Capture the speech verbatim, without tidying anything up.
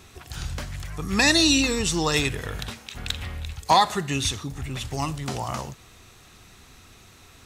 But many years later, our producer, who produced Born to Be Wild,